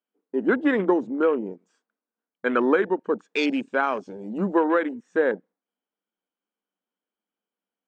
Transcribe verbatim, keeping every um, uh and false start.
If you're getting those millions and the labor puts eighty thousand, and you've already said